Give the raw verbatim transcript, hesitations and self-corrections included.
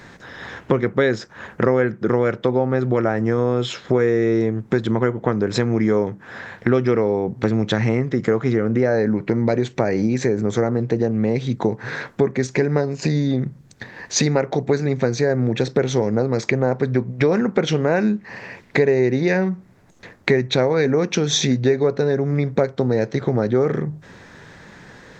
Porque pues Robert- Roberto Gómez Bolaños fue, pues yo me acuerdo que cuando él se murió, lo lloró pues mucha gente y creo que hicieron día de luto en varios países, no solamente allá en México, porque es que el man sí, sí marcó pues la infancia de muchas personas, más que nada, pues yo, yo en lo personal creería que el Chavo del Ocho sí llegó a tener un impacto mediático mayor